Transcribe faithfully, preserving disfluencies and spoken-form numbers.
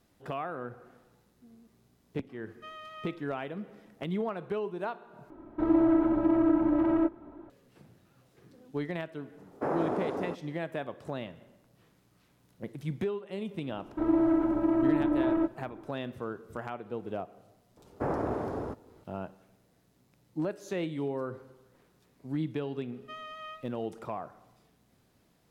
car or pick your pick your item, and you want to build it up, well, you're going to have to really pay attention. You're going to have to have a plan. Right? If you build anything up, you're going to have to have, have a plan for, for how to build it up. Uh, let's say you're rebuilding an old car.